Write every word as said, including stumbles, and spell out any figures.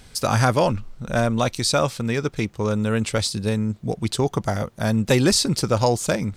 that I have on, um, like yourself and the other people, and they're interested in what we talk about, and they listen to the whole thing.